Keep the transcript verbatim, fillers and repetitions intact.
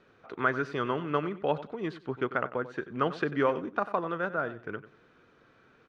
Mas assim, eu não, não me importo com isso, porque o cara pode ser, não ser biólogo e tá falando a verdade, entendeu?